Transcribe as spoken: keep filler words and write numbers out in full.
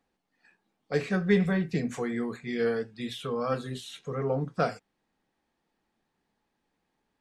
I have been waiting for you here at this oasis for a long time.